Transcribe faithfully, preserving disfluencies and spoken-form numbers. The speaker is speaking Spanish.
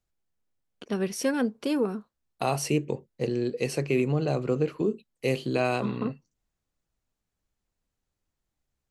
La versión antigua. Ah, sí, po. El, esa que vimos, la Brotherhood, es la, Ajá. mm,